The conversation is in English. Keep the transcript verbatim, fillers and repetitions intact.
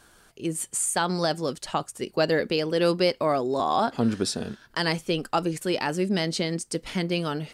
is some level of toxic, whether it be a little bit or a lot. one hundred percent. And I think obviously, as we've mentioned, depending on